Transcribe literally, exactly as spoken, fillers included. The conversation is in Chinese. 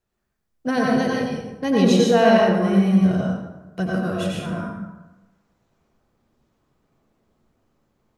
那那你那你是在国内念的本科是吗？